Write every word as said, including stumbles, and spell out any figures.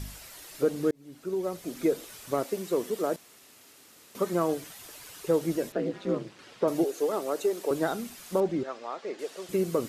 gần mười nghìn ki lô gam phụ kiện và tinh dầu thuốc lá khác nhau. Theo ghi nhận tại hiện trường, toàn bộ số hàng hóa trên có nhãn, bao bì hàng hóa thể hiện thông tin bằng